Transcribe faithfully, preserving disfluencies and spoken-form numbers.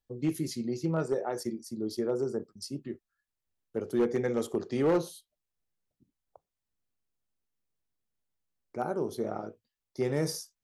dificilísimas de, ah, si, si lo hicieras desde el principio, pero tú ya tienes los cultivos. Claro, o sea, tienes